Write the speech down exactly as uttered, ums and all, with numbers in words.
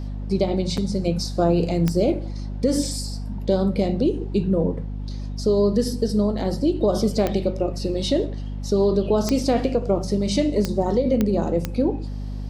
the dimensions in x, y and z, this term can be ignored. So this is known as the quasi-static approximation. So the quasi-static approximation is valid in the R F Q